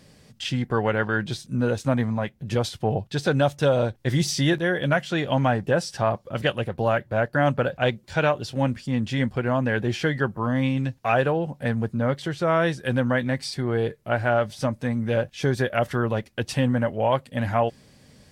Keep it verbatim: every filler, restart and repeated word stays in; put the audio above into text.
cheap or whatever, just that's not even like adjustable, just enough to, if you see it there. And actually on my desktop, I've got like a black background, but I cut out this one P N G and put it on there. They show your brain idle and with no exercise. And then right next to it, I have something that shows it after like a ten minute walk and how